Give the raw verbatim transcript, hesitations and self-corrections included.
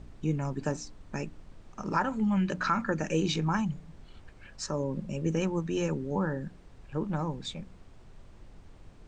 you know, because like a lot of them wanted to conquer the Asia Minor. So maybe they will be at war. Who knows? You know?